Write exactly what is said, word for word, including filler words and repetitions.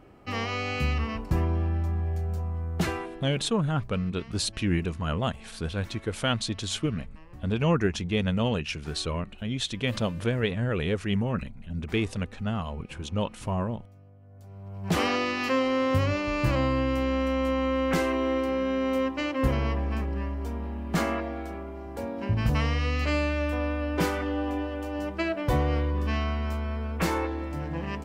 Now it so happened at this period of my life that I took a fancy to swimming, and in order to gain a knowledge of this art, I used to get up very early every morning and bathe in a canal which was not far off.